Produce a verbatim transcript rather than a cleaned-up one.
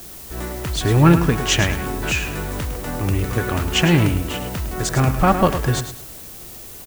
So you want to click change. When you click on change, it's going to pop up this